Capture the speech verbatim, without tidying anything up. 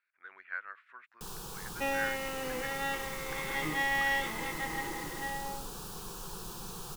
And then we had our first little boy in the very